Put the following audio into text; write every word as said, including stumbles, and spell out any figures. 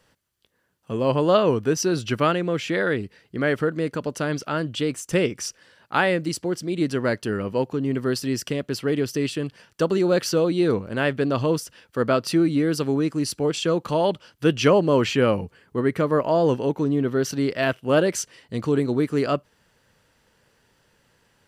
Hello, hello, this is Giovanni Mosheri. You might have heard me a couple times on Jake's Takes. I am the sports media director of Oakland University's campus radio station, W X O U, and I've been the host for about two years of a weekly sports show called The Jomo Show, where we cover all of Oakland University athletics, including a weekly up